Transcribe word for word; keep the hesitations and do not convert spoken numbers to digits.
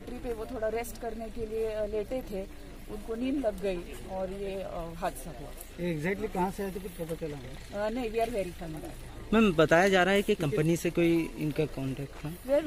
पे वो थोड़ा रेस्ट करने के लिए लेटे थे, उनको नींद लग गई और ये हादसा हुआ। एग्जैक्टली कहाँ से आए थे कुछ पता चला? नहीं, वी आर वेरीफाइंग। मैम बताया जा रहा है कि कंपनी से कोई इनका कॉन्टेक्ट था।